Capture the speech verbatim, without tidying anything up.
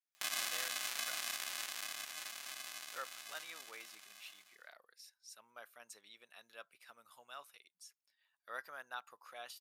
There are plenty of ways you can achieve your hours. Some of my friends have even ended up becoming home health aides. I recommend not procrast-